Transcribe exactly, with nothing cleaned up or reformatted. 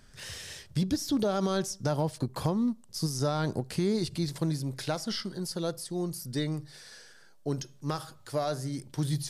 Wie bist du damals darauf gekommen, zu sagen, okay, ich gehe von diesem klassischen Installationsding und mache quasi Position